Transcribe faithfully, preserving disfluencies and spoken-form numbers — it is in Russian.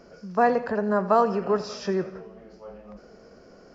валя карнавал егор шип